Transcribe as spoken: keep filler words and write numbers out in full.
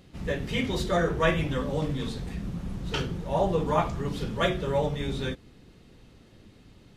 that people started writing their own music. So all the rock groups would write their own music.